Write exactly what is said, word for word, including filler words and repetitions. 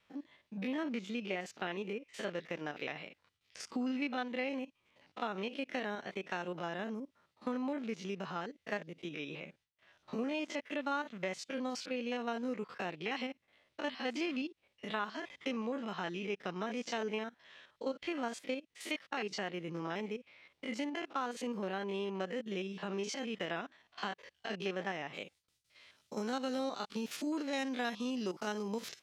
ਬਿਨਾਂ ਬਿਜਲੀ ਗੈਸ ਪਾਣੀ ਦੇ ਸਬਰ ਕਰਨਾ ਪਿਆ ਹੈ। ਸਕੂਲ ਵੀ ਬੰਦ ਰਹੇ ਨੇ, ਭਾਵੇਂ ਕਿ ਘਰਾਂ ਅਤੇ ਕਾਰੋਬਾਰਾਂ ਨੂੰ ਹੁਣ ਮੁੜ ਬਿਜਲੀ ਬਹਾਲ ਕਰ ਦਿੱਤੀ ਗਈ ਹੈ। ਹੁਣ ਇਹ ਚੱਕਰਵਾਤ ਵੈਸਟਰਨ ਆਸਟ੍ਰੇਲੀਆ ਵੱਲ ਨੂੰ ਰੁਖ ਕਰ ਗਿਆ ਹੈ, ਪਰ ਹਜੇ ਵੀ ਰਾਹਤ ਤੇ ਮੁੜ ਬਹਾਲੀ ਦੇ ਕੰਮਾਂ ਦੇ ਚੱਲਦਿਆਂ ਉੱਥੇ ਵਾਸਤੇ ਸਿੱਖ ਭਾਈਚਾਰੇ ਦੇ ਨੁਮਾਇੰਦੇ ਤੇਜਿੰਦਰਪਾਲ ਸਿੰਘ ਹੋਰਾਂ ਨੇ ਮਦਦ ਲਈ ਹਮੇਸ਼ਾ ਦੀ ਤਰ੍ਹਾਂ ਹੱਥ ਅੱਗੇ ਵਧਾਇਆ ਹੈ। ਉਹਨਾਂ ਵੱਲੋਂ ਆਪਣੀ ਫੂਡ ਵੈਨ ਰਾਹੀਂ ਲੋਕਾਂ ਨੂੰ ਮੁਫਤ